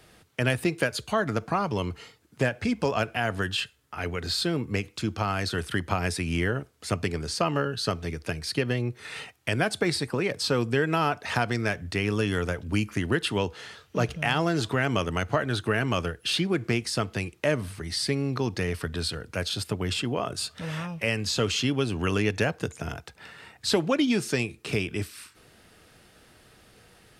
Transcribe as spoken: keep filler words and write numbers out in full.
And I think that's part of the problem, that people on average, I would assume, make two pies or three pies a year, something in the summer, something at Thanksgiving, and that's basically it. So they're not having that daily or that weekly ritual. Like mm-hmm. Alan's grandmother, my partner's grandmother, she would bake something every single day for dessert. That's just the way she was. Wow. And so she was really adept at that. So what do you think, Kate, if